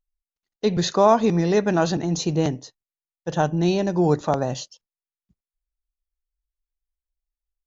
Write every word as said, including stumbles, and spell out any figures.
Ik beskoattelje myn libben as in ynsidint, it hat nearne goed foar west.